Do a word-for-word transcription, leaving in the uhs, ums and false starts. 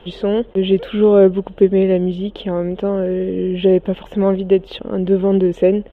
du son. J'ai toujours beaucoup aimé la musique et en même temps, euh, j'avais pas forcément envie d'être sur un devant de scène.